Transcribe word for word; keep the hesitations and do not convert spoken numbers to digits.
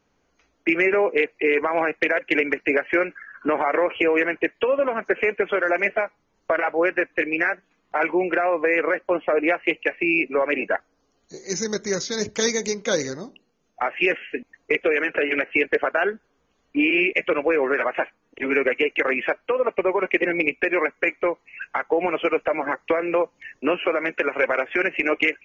Primero, eh, eh, vamos a esperar que la investigación nos arroje, obviamente, todos los antecedentes sobre la mesa para poder determinar algún grado de responsabilidad si es que así lo amerita. Esa investigación es caiga quien caiga, ¿no? Así es. Esto obviamente hay un accidente fatal y esto no puede volver a pasar. Yo creo que aquí hay que revisar todos los protocolos que tiene el Ministerio respecto a cómo nosotros estamos actuando, no solamente en las reparaciones, sino que